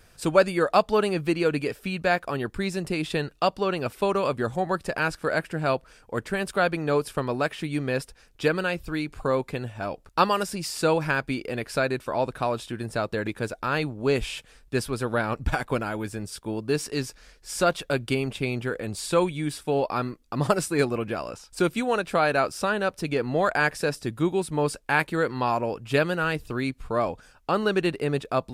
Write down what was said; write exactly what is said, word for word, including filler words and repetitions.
So whether you're uploading a video to get feedback on your presentation, uploading a photo of your homework to ask for extra help, or transcribing notes from a lecture you missed, Gemini three Pro can help. I'm honestly so happy and excited for all the college students out there because I wish this was around back when I was in school. This is such a game changer and so useful. I'm, I'm honestly a little jealous. So if you want to try it out, sign up to get more access to Google's most accurate model, Gemini three Pro. Unlimited image upload.